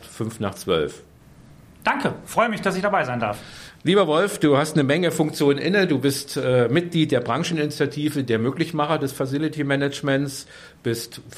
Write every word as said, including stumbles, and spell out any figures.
fünf nach zwölf. Danke, freue mich, dass ich dabei sein darf. Lieber Wolf, du hast eine Menge Funktionen inne. Du bist äh, Mitglied der Brancheninitiative, der Möglichmacher des Facility Managements, bist